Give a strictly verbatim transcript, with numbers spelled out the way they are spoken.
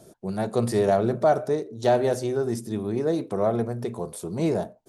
Una considerable parte ya había sido distribuida y probablemente consumida.